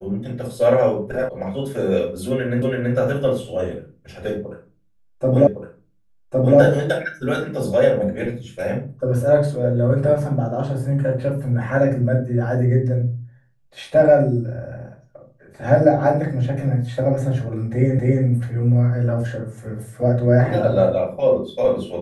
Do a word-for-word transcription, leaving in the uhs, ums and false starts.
وممكن تخسرها وبتاع، محطوط في في زون ان انت ان انت هتفضل صغير مش هتكبر. طب لو وانت طب وانت لو وانت حاسس دلوقتي انت صغير ما كبرتش، فاهم؟ طب اسالك سؤال، لو انت مثلا بعد عشر سنين كده اكتشفت ان حالك المادي عادي جدا تشتغل، آه، هل عندك مشاكل انك تشتغل مثلا شغلانتين في يوم واحد، لو في, ش- في, في وقت واحد؟ لا لا لا خالص خالص